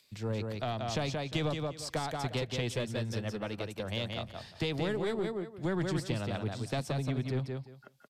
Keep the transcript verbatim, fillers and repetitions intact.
Drake. Drake. Um, um, should, I, should I give up, give up Scott, Scott to get, to get Chase Edmonds, Edmonds and everybody gets their handcuff? Dave, where, where, where, where, where would you stand on that? Would you, is that something you would do?